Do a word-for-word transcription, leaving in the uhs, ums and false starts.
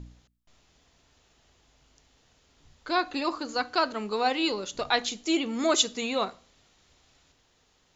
как леха за кадром говорила что а четыре мочат ее